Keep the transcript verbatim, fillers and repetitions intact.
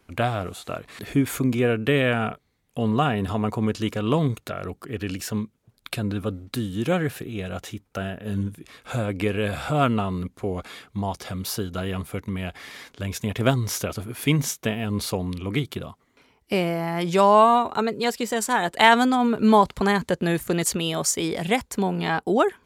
där och så där. Hur fungerar det online? Har man kommit lika långt där och är det liksom, kan det vara dyrare för er att hitta en högerhörnan på Mathems-sida jämfört med längst ner till vänster? Alltså, finns det en sån logik idag? Eh, ja, men jag skulle säga så här att även om Mat på nätet nu funnits med oss i rätt många år,